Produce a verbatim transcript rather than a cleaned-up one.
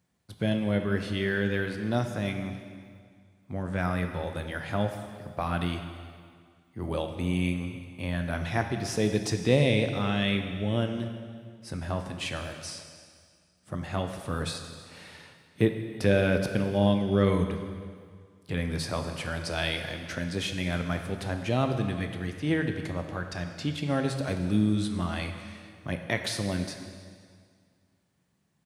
Ben Weber here. There's nothing more valuable than your health, your body, your well-being, and I'm happy to say that today I won some health insurance from Health First. It, uh, it's been a long road getting this health insurance. I, I'm transitioning out of my full-time job at the New Victory Theater to become a part-time teaching artist. I lose my, my excellent